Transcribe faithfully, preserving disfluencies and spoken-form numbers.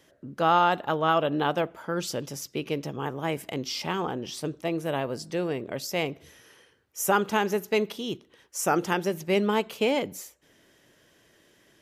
God allowed another person to speak into my life and challenge some things that I was doing or saying. Sometimes it's been Keith. Sometimes it's been my kids.